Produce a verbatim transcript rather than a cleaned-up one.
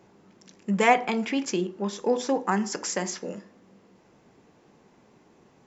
That entreaty was also unsuccessful.